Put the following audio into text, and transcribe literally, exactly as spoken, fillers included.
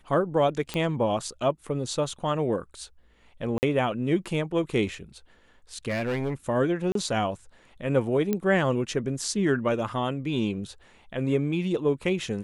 Hart brought the CAM boss up from the Susquehanna Works and laid out new camp locations, scattering them farther to the south and avoiding ground which had been seared by the Han beams and the immediate locations